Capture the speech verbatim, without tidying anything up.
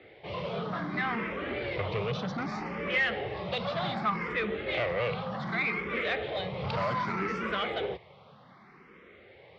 No. Of deliciousness? Yeah. Like chili sauce, too. Oh, really? It's great. It's excellent. Oh, actually. This is awesome.